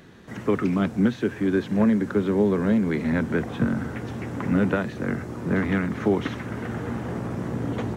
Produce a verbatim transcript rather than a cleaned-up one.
I thought we might miss a few this morning because of all the rain we had, but uh, no dice, they're, they're here in force.